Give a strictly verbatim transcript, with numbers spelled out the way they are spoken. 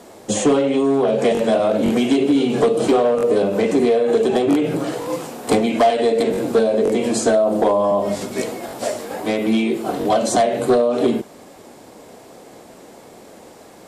Assure you I can uh, immediately procure the material reasonably. Can we buy the, the, the things uh, for maybe one cycle?